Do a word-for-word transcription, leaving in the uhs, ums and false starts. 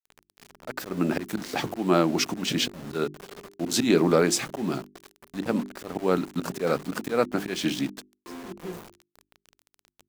اكثر من هيكله الحكومه وشكون باش يشد وزير ولا رئيس حكومه، اللي هم اكثر هو الاختيارات. الاختيارات ما فيهاش جديد.